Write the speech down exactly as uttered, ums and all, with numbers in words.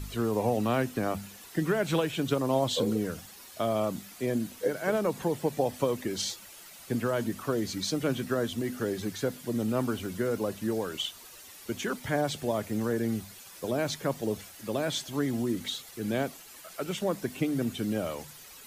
through the whole night now. Congratulations on an awesome year. Um, and, and I know Pro Football Focus can drive you crazy. Sometimes it drives me crazy, except when the numbers are good like yours. But your pass blocking rating the last couple of the last three weeks in that, I just want the kingdom to know